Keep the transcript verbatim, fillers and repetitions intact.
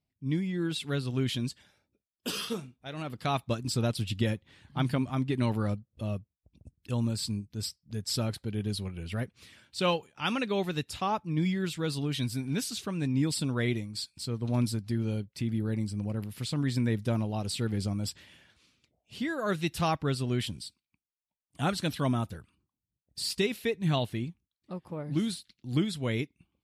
New Year's resolutions. I don't have a cough button, so that's what you get. I'm com- I'm getting over a, a illness, and this it sucks, but it is what it is, right? So I'm going to go over the top New Year's resolutions, and this is from the Nielsen ratings. So the ones that do the T V ratings and the whatever. For some reason, they've done a lot of surveys on this. Here are the top resolutions. I'm just going to throw them out there. Stay fit and healthy. Of course. Lose lose weight.